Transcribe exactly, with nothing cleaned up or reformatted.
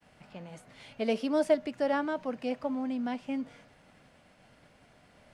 Elegimos el pictograma porque es como una imagen